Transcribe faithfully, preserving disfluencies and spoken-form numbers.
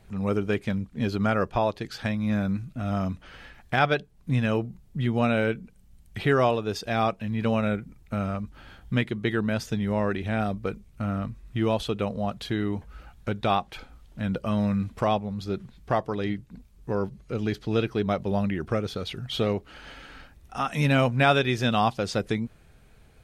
and whether they can, as a matter of politics, hang in. Um, Abbott, you know, you want to hear all of this out, and you don't want to um, make a bigger mess than you already have, but um, you also don't want to adopt and own problems that properly or at least politically might belong to your predecessor. So, uh, you know, now that he's in office, I think